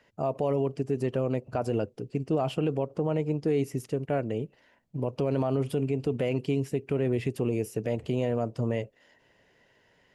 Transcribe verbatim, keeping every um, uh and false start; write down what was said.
আহ, পরবর্তীতে যেটা অনেক কাজে লাগতো। কিন্তু আসলে বর্তমানে কিন্তু এই সিস্টেমটা আর নেই। বর্তমানে মানুষজন কিন্তু ব্যাংকিং সেক্টরে বেশি চলে গেছে, ব্যাংকিং এর মাধ্যমে